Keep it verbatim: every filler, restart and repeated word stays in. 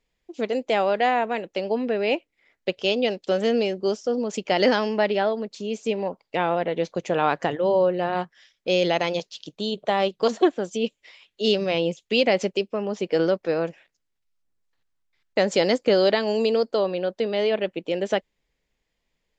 Diferente. Ahora, bueno, tengo un bebé pequeño, entonces mis gustos musicales han variado muchísimo. Ahora yo escucho La Vaca Lola, eh, La Araña Chiquitita y cosas así. Y me inspira ese tipo de música, es lo peor. Canciones que duran un minuto o minuto y medio repitiendo esa.